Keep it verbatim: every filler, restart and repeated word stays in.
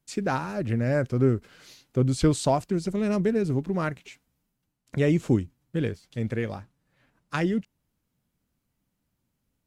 cidade, né? Todo, todos os seus softwares. Eu falei, não, beleza, eu vou pro marketing. E aí fui. Beleza, entrei lá. Aí eu